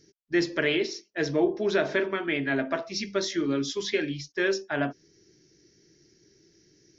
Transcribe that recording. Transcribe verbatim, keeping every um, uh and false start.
Després es va oposar fermament a la participació dels socialistes a la